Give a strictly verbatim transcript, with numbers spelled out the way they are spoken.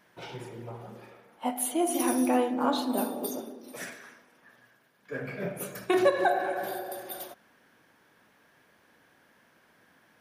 Erzähl, Sie haben einen geilen Arsch in der Hose. Danke.